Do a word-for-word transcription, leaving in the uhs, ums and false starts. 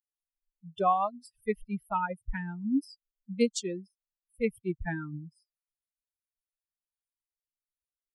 dogs fifty-five pounds, bitches fifty pounds.